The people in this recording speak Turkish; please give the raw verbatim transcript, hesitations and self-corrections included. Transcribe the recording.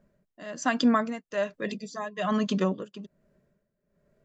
Eee, sanki magnet de böyle güzel bir anı gibi olur gibi.